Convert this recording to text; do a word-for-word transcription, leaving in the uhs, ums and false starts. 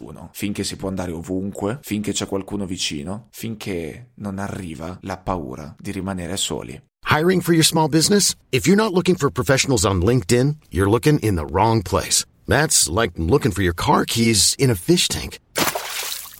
finché si può andare ovunque, finché c'è qualcuno vicino, finché non arriva la paura di rimanere soli. Hiring for your small business? If you're not looking for professionals on LinkedIn, you're looking in the wrong place. That's like looking for your car keys in a fish tank.